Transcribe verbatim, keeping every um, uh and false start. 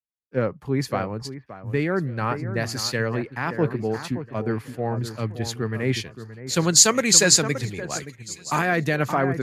uh, police violence, police violence, they are not they are necessarily not applicable, applicable to other forms of discrimination. So when somebody says something to me like, I identify with